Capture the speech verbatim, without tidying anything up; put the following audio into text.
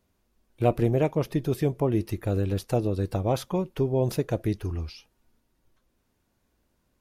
La primera Constitución política del estado de Tabasco tuvo once capítulos.